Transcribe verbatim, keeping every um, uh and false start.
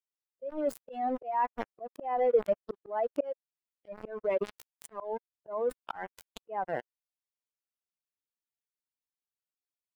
Then you stand back and look at it, and if you like it, then you're ready to sew those parts together.